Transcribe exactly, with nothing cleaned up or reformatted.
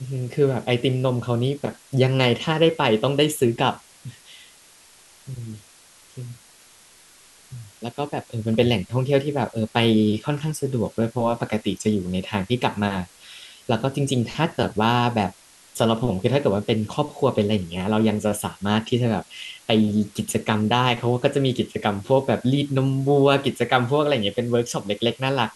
อืมคือแบบไอติมนมเขานี่แบบยังไงถ้าได้ไปต้องได้ซื้อกลับอืมจริงอืมแล้วก็แบบเออมันเป็นแหล่งท่องเที่ยวที่แบบเออไปค่อนข้างสะดวกด้วยเพราะว่าปกติจะอยู่ในทางที่กลับมาแล้วก็จริงๆถ้าเกิดว่าแบบสำหรับผมคือถ้าเกิดว่าเป็นครอบครัวเป็นอะไรอย่างเงี้ยเรายังจะสามารถที่จะแบบไปกิจกรรมได้เขาก็จะมีกิจกรรมพวกแบบรีดนมวัวกิจกรรมพวกอะไรอย่างเงี้ยเป็นเวิร์กช็อปเล็กๆน่ารัก